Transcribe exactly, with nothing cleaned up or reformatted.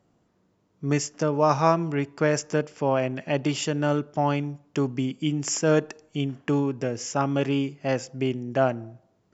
Mister Wham requested for an additional point to be inserted into the summary has been done